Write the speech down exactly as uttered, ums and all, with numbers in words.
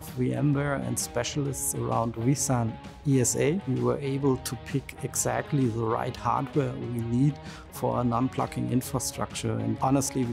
VMware and specialists around vSAN E S A, we were able to pick exactly the right hardware we need for a non-plugging infrastructure. And honestly,